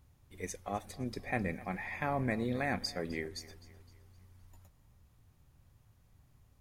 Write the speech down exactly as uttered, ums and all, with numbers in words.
is often dependent on how many lamps are used.